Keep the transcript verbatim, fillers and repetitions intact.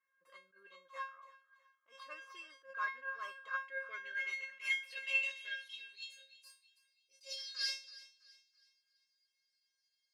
and mood in general. I chose to use the Garden of Life doctor-formulated Advanced Omega for a few reasons. It's a high